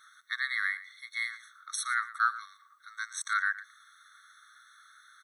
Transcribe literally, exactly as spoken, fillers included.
At any rate, he gave a sort of gurgle and then stuttered.